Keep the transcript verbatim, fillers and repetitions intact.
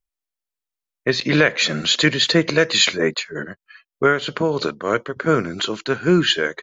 His elections to the state legislature were supported by proponents of the Husak